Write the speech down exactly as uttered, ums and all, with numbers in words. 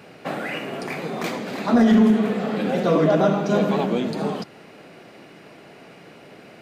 Hammer genug. Ich glaube, jemand.